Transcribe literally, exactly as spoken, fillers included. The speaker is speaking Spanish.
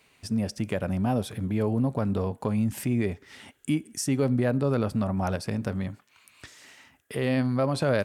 ni stickers animados. Envío uno cuando coincide y sigo enviando de los normales, ¿eh? También. Eh, vamos a ver.